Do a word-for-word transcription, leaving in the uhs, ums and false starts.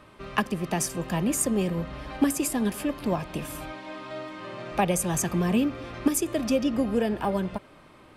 Aktivitas vulkanis Semeru masih sangat fluktuatif. Pada Selasa kemarin, masih terjadi guguran awan panas